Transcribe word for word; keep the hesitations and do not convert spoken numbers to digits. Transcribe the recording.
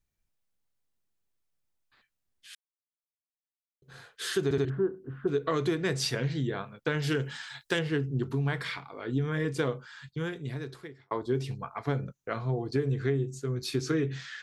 是的，对，是是的，哦，对，那钱是一样的，但是但是你就不用买卡了，因为叫因为你还得退卡，我觉得挺麻烦的。然后我觉得你可以这么去，所以